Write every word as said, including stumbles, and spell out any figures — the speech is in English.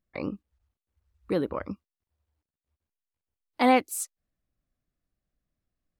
boring. Really boring. And it's